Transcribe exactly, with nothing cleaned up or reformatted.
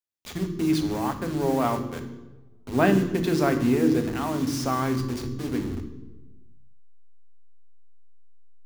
two-piece rock and roll outfit. Len pitches ideas and Alan sighs disapprovingly.